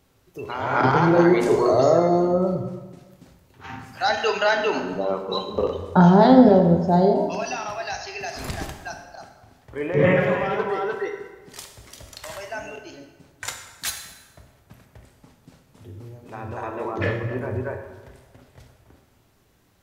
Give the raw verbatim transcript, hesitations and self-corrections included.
Ah, itu uh. Random, random. Ah, saya. Oh, wala, wala. Sige lang, sige lang. Tak, tak. Relay na malu malu di. Okay lang lu di. Nah, nah, nah, nah, nah, nah, nah.